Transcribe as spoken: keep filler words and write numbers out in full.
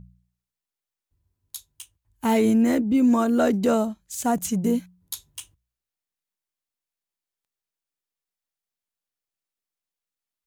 Àìná bímọ lọ́jọ́ Sátidé.